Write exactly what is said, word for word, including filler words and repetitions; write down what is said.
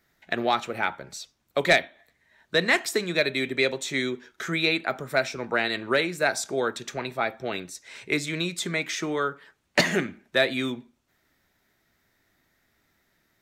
and watch what happens. Okay. The next thing you got to do to be able to create a professional brand and raise that score to twenty-five points is you need to make sure that you